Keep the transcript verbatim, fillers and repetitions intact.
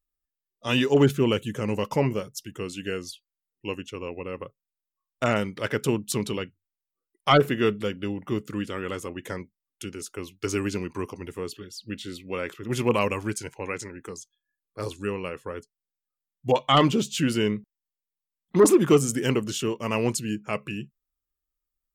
And you always feel like you can overcome that because you guys love each other or whatever. And like I told someone to like, I figured like they would go through it and realize that we can't do this because there's a reason we broke up in the first place, which is what I expected, which is what I would have written if I was writing it because that's real life, right? But I'm just choosing, mostly because it's the end of the show and I want to be happy.